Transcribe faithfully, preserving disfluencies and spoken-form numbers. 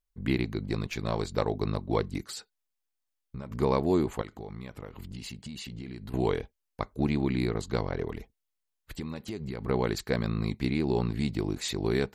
берега, где начиналась дорога на Гуадикс. Над головой у Фалько метрах в десяти сидели двое, покуривали и разговаривали. В темноте, где обрывались каменные перила, он видел их силуэт